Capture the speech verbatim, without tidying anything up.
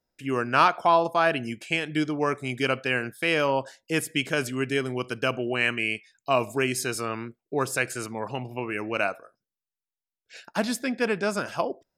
If you are not qualified and you can't do the work and you get up there and fail, it's because you were dealing with the double whammy of racism or sexism or homophobia or whatever. I just think that it doesn't help